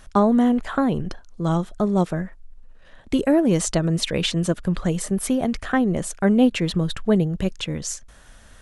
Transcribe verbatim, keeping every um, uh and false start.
All mankind love a lover. The earliest demonstrations of complacency and kindness are nature's most winning pictures.